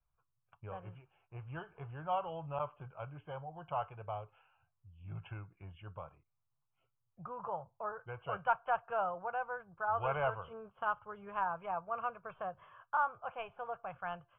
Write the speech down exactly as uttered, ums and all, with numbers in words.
You know, if you if you're if you're not old enough to understand what we're talking about, YouTube is your buddy. Google or That's right. or DuckDuckGo, whatever browser whatever. searching software you have. Yeah, one hundred percent. Um, okay, so look, my friend,